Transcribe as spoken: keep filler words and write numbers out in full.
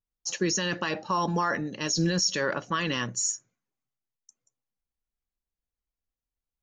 presented by Paul Martin as Minister of Finance.